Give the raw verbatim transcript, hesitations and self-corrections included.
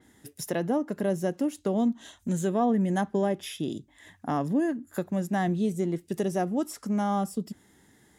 Пострадал как раз за то, что он называл имена палачей. А вы, как мы знаем, ездили в Петрозаводск на суд